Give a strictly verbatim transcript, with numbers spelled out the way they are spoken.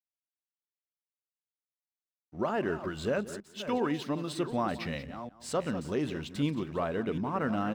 Ryder presents Stories from the Supply Chain. Southern Glazers teamed with Ryder to modernize